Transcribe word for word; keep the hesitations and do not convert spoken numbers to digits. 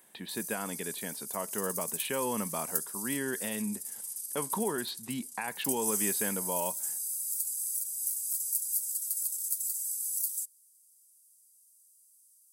to sit down and get a chance to talk to her about the show and about her career and, of course, the actual Olivia Sandoval.